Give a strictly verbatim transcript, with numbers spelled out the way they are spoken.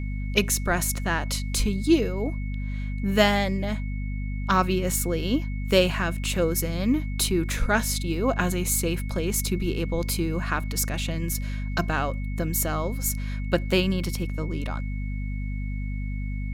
expressed that to you, then obviously they have chosen to trust you as a safe place to be able to have discussions about themselves, but they need to take the lead on.